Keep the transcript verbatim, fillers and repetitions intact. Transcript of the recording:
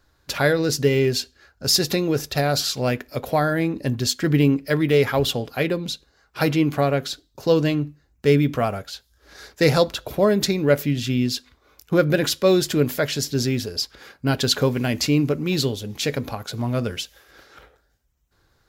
tireless days, assisting with tasks like acquiring and distributing everyday household items, hygiene products, clothing, baby products. They helped quarantine refugees who have been exposed to infectious diseases, not just COVID nineteen, but measles and chickenpox, among others.